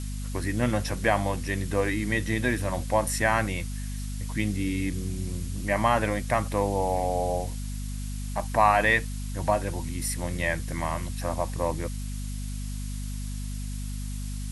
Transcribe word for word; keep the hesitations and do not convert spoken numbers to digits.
così. Noi non abbiamo genitori, i miei genitori sono un po' anziani e quindi mh, mia madre ogni tanto appare, mio padre pochissimo, niente, ma non ce la fa proprio.